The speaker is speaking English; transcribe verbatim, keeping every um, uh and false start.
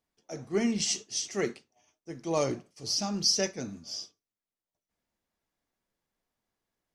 A greenish streak that glowed for some seconds.